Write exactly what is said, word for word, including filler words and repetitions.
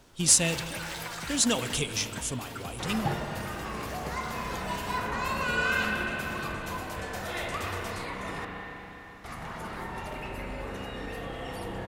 He said, "There's no occasion for my writing."